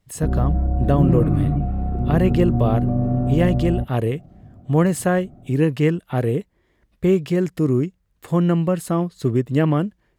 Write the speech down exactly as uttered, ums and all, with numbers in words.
ᱥᱟᱠᱟᱢ ᱰᱟᱣᱩᱱᱞᱳᱰ ᱢᱮ ᱟᱨᱮᱜᱮᱞ ᱵᱟᱨ ᱮᱭᱟᱭᱜᱮᱞ ᱟᱨᱮ ᱢᱚᱲᱮᱥᱟᱭ ᱤᱨᱟᱹᱞᱜᱮᱞ ᱟᱨᱮ ᱯᱮᱜᱮᱞ ᱛᱩᱨᱩᱭ ᱯᱷᱚᱱ ᱱᱚᱢᱵᱚᱨ ᱥᱟᱣ ᱥᱩᱵᱤᱫᱷ ᱧᱟᱢᱟᱱ